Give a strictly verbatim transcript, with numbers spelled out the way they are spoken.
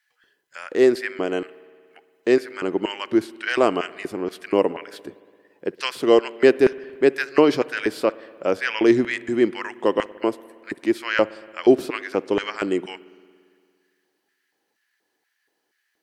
Ensimmäinen, ensimmäinen, kun me ollaan pystytty elämään niin sanotusti normaalisti. Että tuossa kun miettii, miettii että Neuchâtelissa siellä oli hyvin, hyvin porukkaa katsomassa niitä kisoja. Uppsalan kisat oli vähän niin kuin